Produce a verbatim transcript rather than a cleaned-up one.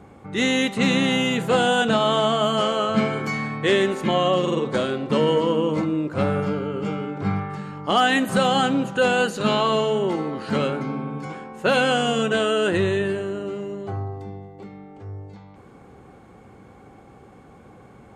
Die tiefe Nacht ins Morgendunkel, ein sanftes Rauschen ferne her.